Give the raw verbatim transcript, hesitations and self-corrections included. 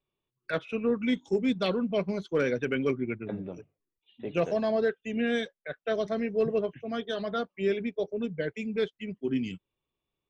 Absolutely খুবই দারুণ performance করে গেছে বেঙ্গল ক্রিকেটের মধ্যে। যখন আমাদের টিমে একটা কথা আমি বলবো সবসময় কি আমরা পিএলবি কখনোই ব্যাটিং বেস টিম করিনি,